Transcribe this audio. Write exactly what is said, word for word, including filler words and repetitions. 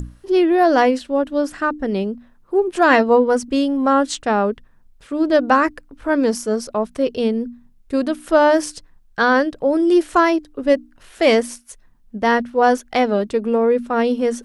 He realized what was happening. Hoopdriver was being marched out through the back premises of the inn to the first and only fight with fists that was ever to glorify his